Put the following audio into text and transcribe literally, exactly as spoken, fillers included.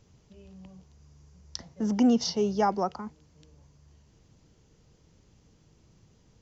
сгнившее яблоко